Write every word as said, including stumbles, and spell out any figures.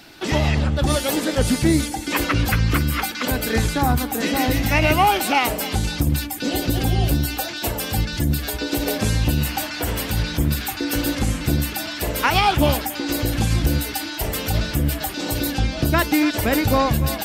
Anda con la camisa en la chupí. Una trenzada, una trenzada. ¡Dale bolsa! ¡Abajo! Katy, Perico.